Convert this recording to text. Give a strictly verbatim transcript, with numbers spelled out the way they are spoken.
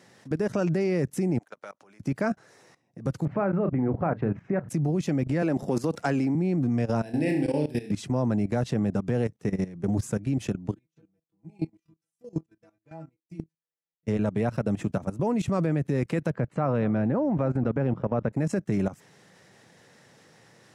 בדרך כלל די ציניים כלפי הפוליטיקה. בתקופה הזאת במיוחד של שיח ציבורי שמגיע למחוזות אלימים, מרענן מאוד לשמוע מנהיגה שמדברת במושגים של ברית של מתונים, שותפות ודאגה אמיתית לביחד המשותף. אז בואו נשמע באמת קטע קצר מהנאום, ואז נדבר עם חברת הכנסת תהילה.